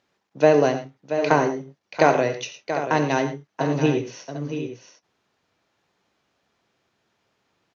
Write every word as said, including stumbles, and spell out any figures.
felen, cau, garej, angau, ymhlith, ymhlith.